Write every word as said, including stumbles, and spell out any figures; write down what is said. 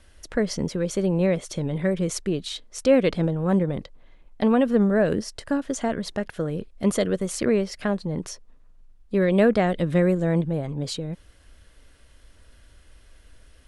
Persons who were sitting nearest him and heard his speech stared at him in wonderment, and one of them rose, took off his hat respectfully, and said with a serious countenance, "You are no doubt a very learned man, monsieur."